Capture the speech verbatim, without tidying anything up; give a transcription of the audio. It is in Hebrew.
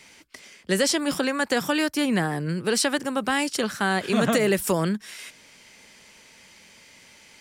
לזה שהם יכולים, אתה יכול להיות יינן, ולשבת גם בבית שלך עם הטלפון,